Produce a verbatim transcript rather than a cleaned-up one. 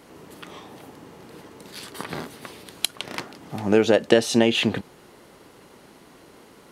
Oh, there's that destination